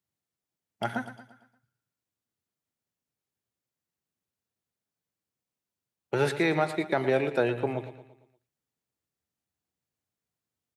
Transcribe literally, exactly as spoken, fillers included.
Ajá. Pues, es que más que cambiarle también como que